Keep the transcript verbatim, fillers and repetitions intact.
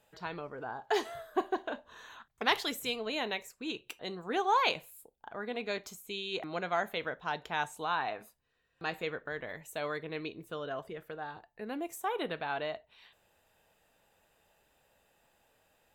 time over that. I'm actually seeing Leah next week in real life. We're going to go to see one of our favorite podcasts live, My Favorite Murder. So we're going to meet in Philadelphia for that. And I'm excited about it.